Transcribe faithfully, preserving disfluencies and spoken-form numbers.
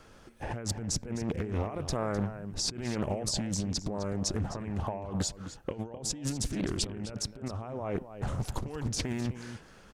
has been spending a lot of time sitting in all seasons blinds and hunting hogs over all seasons feeders. I mean, that's been the highlight of quarantine